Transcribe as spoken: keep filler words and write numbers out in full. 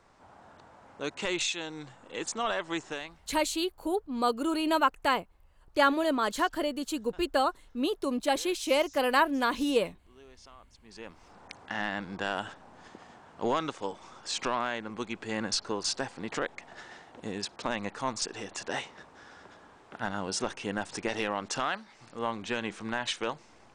Location, it's not everything. छाशी खूप मगरुरीनं वागताय, त्यामुळे माझ्या खरेदीची गुपितं मी तुमच्याशी शेअर करणार नाहीये. Lewis Arts Museum and uh, a wonderful stride and boogie pianist called Stephanie Trick is playing a concert here today. And I was lucky enough to get here on time, a long journey from Nashville.